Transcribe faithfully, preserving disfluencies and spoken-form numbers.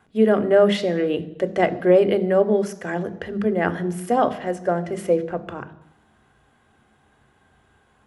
You don't know, chérie, but that great and noble Scarlet Pimpernel himself has gone to save Papa.